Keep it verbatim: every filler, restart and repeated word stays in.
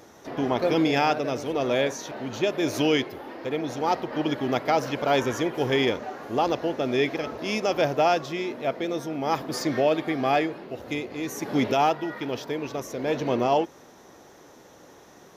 Uma caminhada na Zona Leste. No dia dezoito, teremos um ato público na Casa de Praia Zezinho Correia, lá na Ponta Negra. E, na verdade, é apenas um marco simbólico em maio, porque esse cuidado que nós temos na CEMED Manaus